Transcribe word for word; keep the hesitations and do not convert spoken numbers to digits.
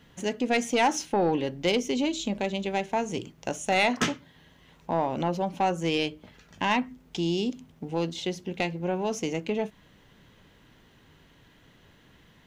Essa daqui vai ser as folhas, desse jeitinho que a gente vai fazer, tá certo? Ó, nós vamos fazer aqui, vou deixa eu explicar aqui pra vocês. Aqui eu já